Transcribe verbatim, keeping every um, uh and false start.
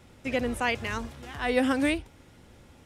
To get inside now. Yeah, are you hungry?